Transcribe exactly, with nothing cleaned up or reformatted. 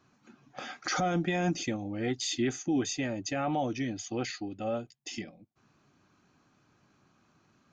川边町为岐阜县加茂郡所属的町。